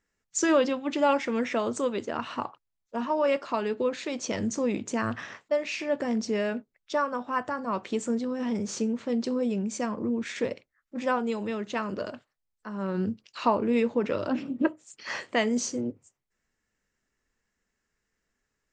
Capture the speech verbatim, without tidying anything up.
所以我就不知道什么时候做比较好。然后我也考虑过睡前做瑜伽，但是感觉这样的话，大脑皮层就会很兴奋，就会影响入睡。不知道你有没有这样的嗯考虑或者担心？